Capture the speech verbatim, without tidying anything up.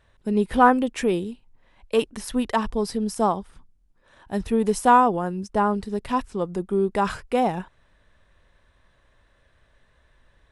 Then he climbed a tree, ate the sweet apples himself, and threw the sour ones down to the cattle of the Gruagach Gaire.